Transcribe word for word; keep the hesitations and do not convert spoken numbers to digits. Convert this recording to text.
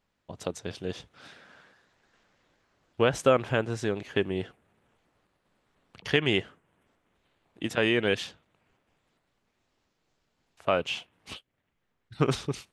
Oh, tatsächlich. Western, Fantasy und Krimi. Krimi. Italienisch. Falsch.